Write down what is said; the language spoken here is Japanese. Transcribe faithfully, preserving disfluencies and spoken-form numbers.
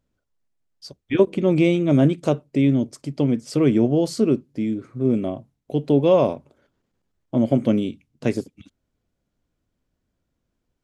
そう病気の原因が何かっていうのを突き止めて、それを予防するっていうふうなことが、あの、本当に大切